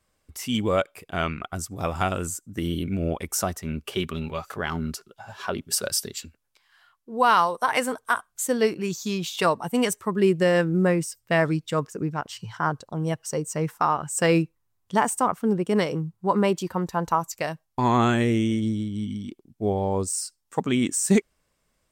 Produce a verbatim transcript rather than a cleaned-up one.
T work, um, as well as the more exciting cabling work around uh, Halley Research Station. Wow, that is an absolutely huge job. I think it's probably the most varied job that we've actually had on the episode so far. So let's start from the beginning. What made you come to Antarctica? I was probably six